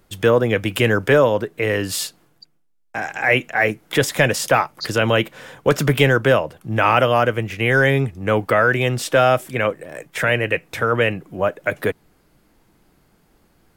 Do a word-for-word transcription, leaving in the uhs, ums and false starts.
building a beginner build is I I just kind of stop because I'm like, what's a beginner build? Not a lot of engineering, no Guardian stuff, you know, trying to determine what a good